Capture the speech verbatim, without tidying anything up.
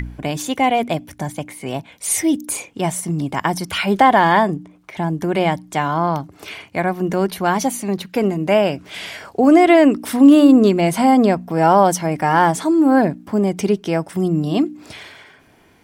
시가렛 애프터 섹스의 스위트였습니다. 아주 달달한 그런 노래였죠. 여러분도 좋아하셨으면 좋겠는데 오늘은 궁이님의 사연이었고요. 저희가 선물 보내드릴게요. 궁이님.